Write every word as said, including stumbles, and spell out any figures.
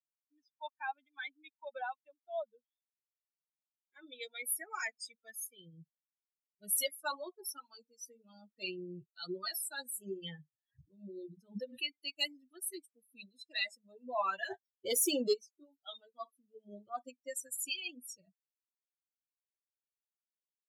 me sufocava demais e me cobrava o tempo todo. Amiga, mas sei lá, tipo assim, você falou que a sua mãe e sua irmã tem, ela não é sozinha no mundo, então não tem porque ter que de você, tipo, filhos crescem, vão embora, e assim, desde que a mãe coloca o filho no mundo, ela tem que ter essa ciência.